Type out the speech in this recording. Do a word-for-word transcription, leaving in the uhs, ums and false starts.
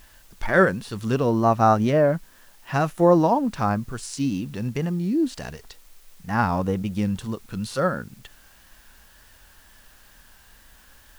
The parents of little La Valliere have for a long time perceived and been amused at it. Now they begin to look concerned.